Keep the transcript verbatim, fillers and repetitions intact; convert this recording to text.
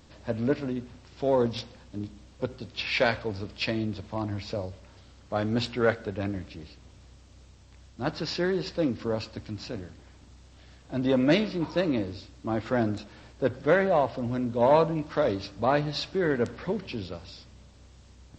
had literally forged and put the shackles of chains upon herself by misdirected energies. And that's a serious thing for us to consider. And the amazing thing is, my friends, that very often when God in Christ, by His Spirit, approaches us,